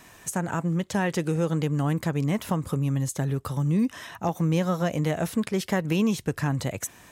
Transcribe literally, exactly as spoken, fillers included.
Gestern Abend mitteilte, gehören dem neuen Kabinett von Premierminister Le Cornu auch mehrere in der Öffentlichkeit wenig bekannte Experten.